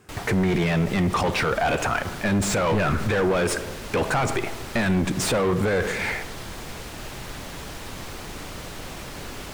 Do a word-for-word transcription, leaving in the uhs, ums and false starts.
comedian in culture at a time. And so yeah. there was Bill Cosby. And so the